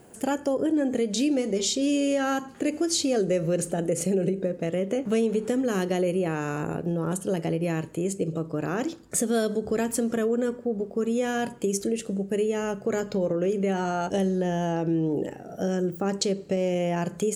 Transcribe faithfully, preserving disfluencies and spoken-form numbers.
păstrat-o în întregime, deși a trecut și el de vârsta desenului pe perete. Vă invităm la galeria noastră, la Galeria Artist din Păcurari, să vă bucurați împreună cu bucuria artistului și cu bucuria curatorului de a îl, îl face pe artist